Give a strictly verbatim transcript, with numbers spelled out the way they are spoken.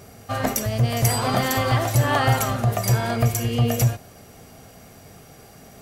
मैंने